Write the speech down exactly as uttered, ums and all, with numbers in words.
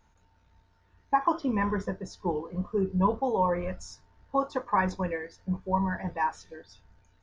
Faculty members at the school include Nobel laureates, Pulitzer Prize winners, and former ambassadors.